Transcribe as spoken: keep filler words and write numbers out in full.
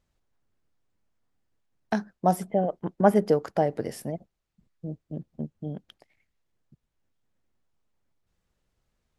あ、混ぜて、混ぜておくタイプですね。うんうんうんうん。